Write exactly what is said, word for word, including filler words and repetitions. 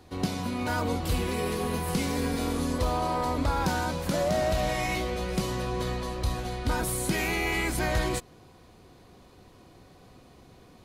I will give you all my praise, my seasons.